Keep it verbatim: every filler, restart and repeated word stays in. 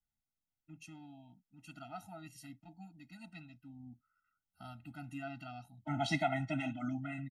mucho, mucho trabajo, a veces hay poco. ¿De qué depende tu, uh, tu cantidad de trabajo? Pues básicamente del volumen